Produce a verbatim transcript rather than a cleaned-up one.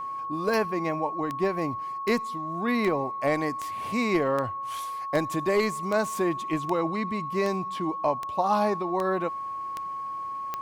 living and what we're giving, it's real and it's here. And today's message is where we begin to apply the word of